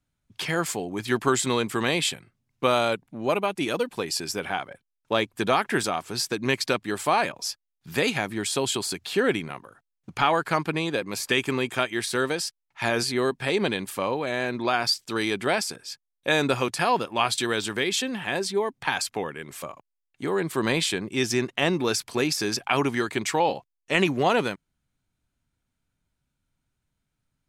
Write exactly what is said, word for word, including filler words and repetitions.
careful with your personal information. But what about the other places that have it? Like the doctor's office that mixed up your files. They have your social security number. The power company that mistakenly cut your service has your payment info and last three addresses. And the hotel that lost your reservation has your passport info. Your information is in endless places out of your control. Any one of them